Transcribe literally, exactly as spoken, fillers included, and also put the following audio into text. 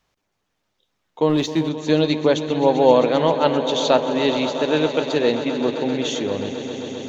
Con l'istituzione di questo nuovo organo hanno cessato di esistere le precedenti due commissioni.